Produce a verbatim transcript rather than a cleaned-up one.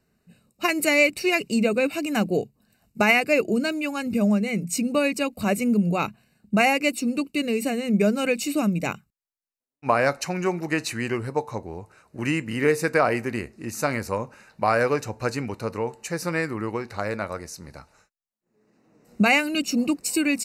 환자의 투약 이력을 확인하고 마약을 오남용한 병원은 징벌적 과징금과 마약에 중독된 의사는 면허를 취소합니다. 마약 청정국의 지위를 회복하고 우리 미래 세대 아이들이 일상에서 마약을 접하지 못하도록 최선의 노력을 다해 나가겠습니다. 마약류 중독 치료를